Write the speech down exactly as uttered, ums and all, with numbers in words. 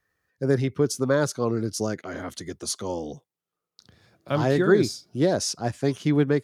And then he puts the mask on and it's like, I have to get the skull. I'm I curious. agree. Yes, I think he would make